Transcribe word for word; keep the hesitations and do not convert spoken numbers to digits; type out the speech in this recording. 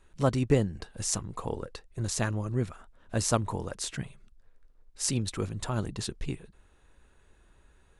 Bloody Bend, as some call it, in the San Juan River, as some call that stream, seems to have entirely disappeared.